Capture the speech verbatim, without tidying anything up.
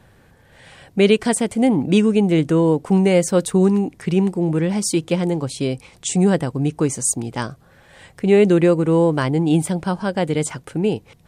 메리카사트는 미국인들도 국내에서 좋은 그림 공부를 할 수 있게 하는 것이 중요하다고 믿고 있었습니다. 그녀의 노력으로 많은 인상파 화가들의 작품이